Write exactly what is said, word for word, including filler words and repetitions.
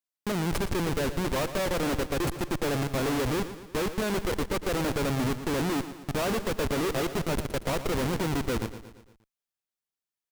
ಮುನ್ಸೂಚನೆಗಾಗಿ ವಾತಾವರಣದ ಪರಿಸ್ಥಿತಿಗಳನ್ನು ಅಳೆಯಲು ವೈಜ್ಞಾನಿಕ ಉಪಕರಣಗಳನ್ನು ಎತ್ತುವಲ್ಲಿ ಗಾಳಿಪಟಗಳು ಐತಿಹಾಸಿಕ ಪಾತ್ರವನ್ನು ಹೊಂದಿದ್ದವು.